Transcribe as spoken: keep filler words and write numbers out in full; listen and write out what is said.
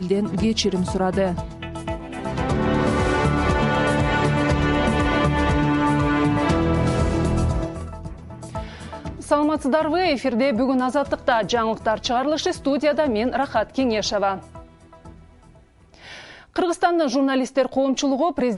кечирим сурады. Саламатсыздарбы, эфирде бүгін азаттықта жаңылықтар чыгарылышы, студияда мен Рахат Кеңешова. Кыргызстандын журналисттер коомчулугу президент